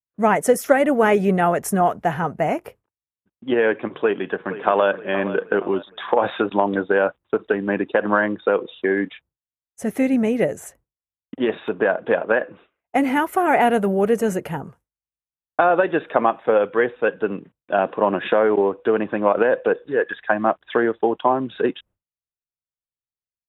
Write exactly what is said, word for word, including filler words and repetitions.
Right, so straight away you know it's not the humpback? Yeah, a completely different colour, and it was twice as long as our fifteen metre catamaran, so it was huge. So thirty metres? Yes, about, about that. And how far out of the water does it come? Uh, they just come up for a breath. That didn't uh, put on a show or do anything like that, but yeah, it just came up three or four times each.